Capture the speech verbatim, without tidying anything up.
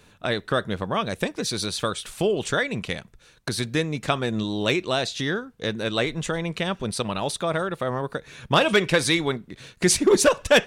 I, correct me if I'm wrong, I think this is his first full training camp. Because didn't he come in late last year, and uh, late in training camp when someone else got hurt? If I remember correctly, might have been because he when because he was out that